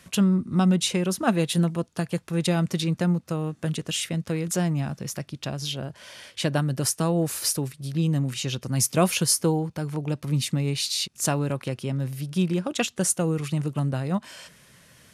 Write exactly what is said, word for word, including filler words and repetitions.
o czym mamy dzisiaj rozmawiać, no bo tak jak powiedziałam tydzień temu, to będzie też święto jedzenia. To jest taki czas, że siadamy do stołów, stół wigilijny, mówi się, że to najzdrowszy stół, tak w ogóle powinniśmy jeść cały rok, jak jemy w Wigilię, chociaż te stoły różnie wyglądają.